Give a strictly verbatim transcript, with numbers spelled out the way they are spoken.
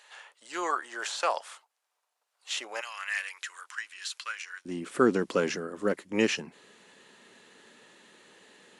You're yourself," she went on, adding to her previous pleasure the further pleasure of recognition.